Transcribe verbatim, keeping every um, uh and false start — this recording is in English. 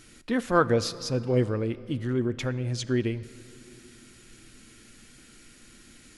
"Dear Fergus," said Waverley, eagerly returning his greeting.